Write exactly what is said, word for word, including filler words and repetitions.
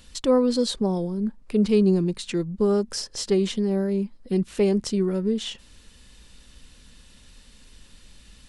The store was a small one, containing a mixture of books, stationery, and fancy rubbish.